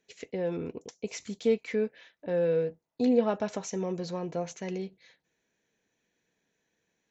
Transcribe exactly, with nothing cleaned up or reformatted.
euh, expliquer que euh, il n'y aura pas forcément besoin d'installer